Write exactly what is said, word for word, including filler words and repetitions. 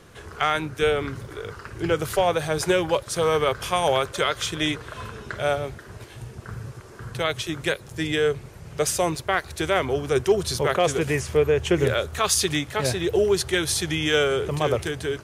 And um, you know, the father has no whatsoever power to actually uh, to actually get the uh, the sons back to them, or their daughters or back to them. Custodies for their children. Yeah, custody, custody yeah. always goes to the, uh, the mother. To, to, to,